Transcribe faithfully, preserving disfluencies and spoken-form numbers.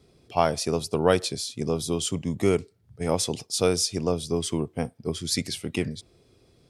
pious. He loves the righteous. He loves those who do good. But he also says he loves those who repent, those who seek his forgiveness.